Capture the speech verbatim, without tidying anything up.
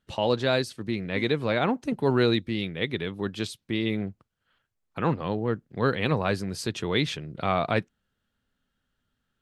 apologize for being negative. Like, I don't think we're really being negative. We're just being, I don't know. We're, we're analyzing the situation. Uh, I,